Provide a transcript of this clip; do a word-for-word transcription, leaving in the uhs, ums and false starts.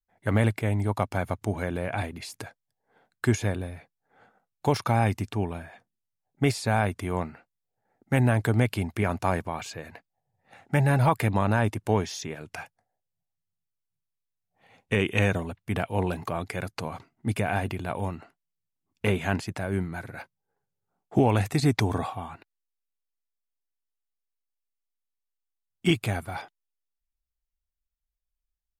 ja melkein joka päivä puhelee äidistä. Kyselee, koska äiti tulee? Missä äiti on? Mennäänkö mekin pian taivaaseen? Mennään hakemaan äiti pois sieltä. Ei Eerolle pidä ollenkaan kertoa, mikä äidillä on. Ei hän sitä ymmärrä. Huolehtisi turhaan. Ikävä.